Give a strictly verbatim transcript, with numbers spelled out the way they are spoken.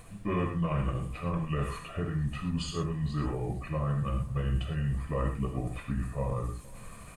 Bird Niner, turn left, heading two seven zero, climb and maintain flight level three five.